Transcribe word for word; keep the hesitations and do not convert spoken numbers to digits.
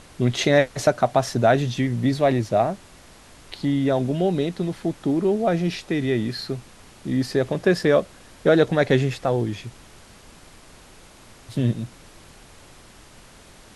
não tinha essa capacidade de visualizar que em algum momento no futuro a gente teria isso. E isso ia acontecer. Ó. E olha como é que a gente está hoje.